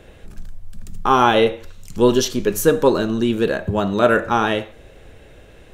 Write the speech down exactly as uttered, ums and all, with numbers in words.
I will just keep it simple and leave it at one letter I.